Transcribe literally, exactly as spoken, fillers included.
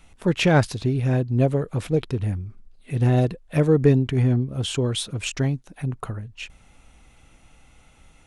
for chastity had never afflicted him. It had ever been to him a source of strength and courage.